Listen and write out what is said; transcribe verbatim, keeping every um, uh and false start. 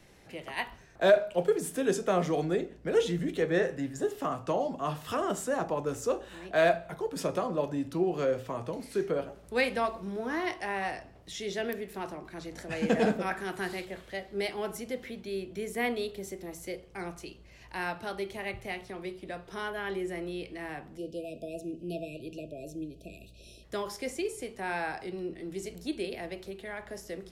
Pirate. Euh, on peut visiter le site en journée, mais là, j'ai vu qu'il y avait des visites fantômes en français à part de ça. Oui. Euh, à quoi on peut s'attendre lors des tours euh, fantômes? C'est épeurant? Oui, donc moi, euh, j'ai jamais vu de fantôme quand j'ai travaillé là, en tant qu'interprète, mais on dit depuis des, des années que c'est un site hanté. Euh, par des caractères qui ont vécu là pendant les années euh, de, de la base navale et de la base militaire. Donc, ce que c'est, c'est euh, une, une visite guidée avec quelqu'un en costume qui